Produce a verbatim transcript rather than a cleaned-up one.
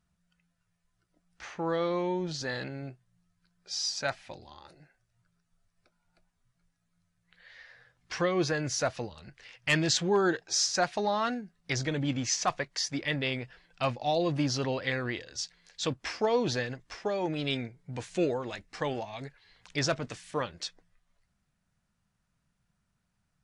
prosencephalon. Prosencephalon. And this word cephalon is going to be the suffix, the ending of all of these little areas. So prosen, pro meaning before, like prologue, is up at the front.